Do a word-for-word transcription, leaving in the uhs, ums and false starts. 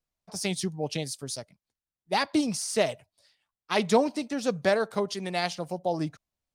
the Saints Super Bowl chances for a second. That being said, I don't think there's a better coach in the National Football League